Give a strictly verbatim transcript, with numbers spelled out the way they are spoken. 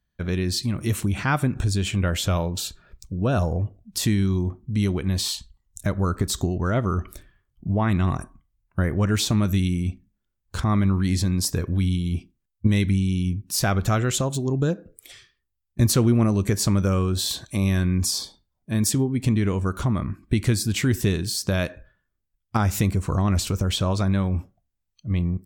of it is, you know, if we haven't positioned ourselves well to be a witness at work, at school, wherever, why not? Right? What are some of the common reasons that we maybe sabotage ourselves a little bit? And so we want to look at some of those and and see what we can do to overcome them. Because the truth is that I think if we're honest with ourselves, I know, I mean,